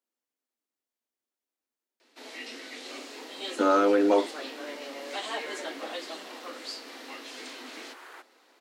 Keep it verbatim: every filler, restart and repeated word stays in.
Ah, um animal.